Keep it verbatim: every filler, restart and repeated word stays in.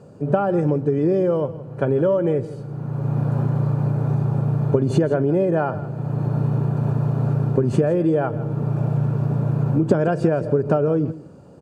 Orientales, Montevideo, Canelones, Policía Caminera, Policía Aérea. Muchas gracias por estar hoy.